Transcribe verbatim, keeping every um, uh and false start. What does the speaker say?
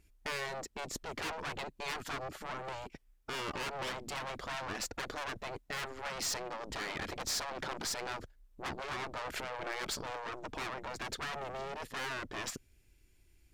and it's become like an anthem for me uh, on my daily playlist. I play that thing every single day. I think it's so encompassing of what we all go through, and I absolutely love the part where it goes, that's when you need a therapist.